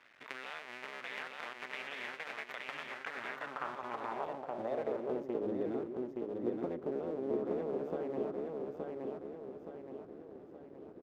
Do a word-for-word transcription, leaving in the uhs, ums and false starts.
நேரடி